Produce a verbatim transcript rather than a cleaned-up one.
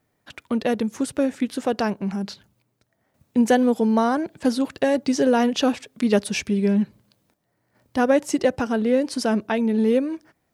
und er dem Fußball viel zu verdanken hat. In seinem Roman versucht er, diese Leidenschaft widerzuspiegeln. Dabei zieht er Parallelen zu seinem eigenen Leben,